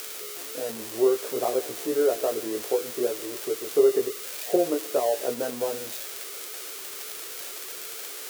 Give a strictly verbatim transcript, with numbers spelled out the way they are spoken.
and work without a computer. I thought it would be important to have these switches so it could home itself and then run